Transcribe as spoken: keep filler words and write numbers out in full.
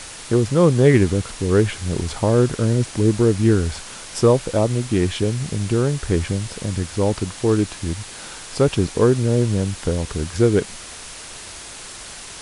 It was no negative exploration, it was hard, earnest labor of years, self-abnegation, enduring patience, and exalted fortitude, such as ordinary men fail to exhibit.